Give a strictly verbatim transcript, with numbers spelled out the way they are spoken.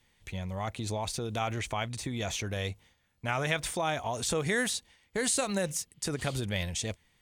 And the Rockies lost to the Dodgers five to two yesterday. Now they have to fly all. So here's here's something that's to the Cubs' advantage. They have